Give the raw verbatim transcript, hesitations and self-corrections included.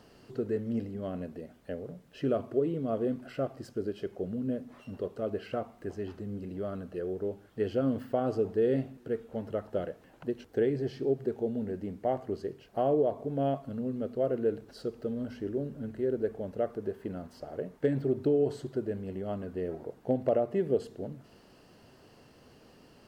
o sută de milioane de euro și la Poim avem șaptesprezece comune, un total de șaptezeci de milioane de euro, deja în fază de precontractare. Deci treizeci și opt de comune din patruzeci au acum în următoarele săptămâni și luni încheiere de contracte de finanțare pentru două sute de milioane de euro. Comparativ vă spun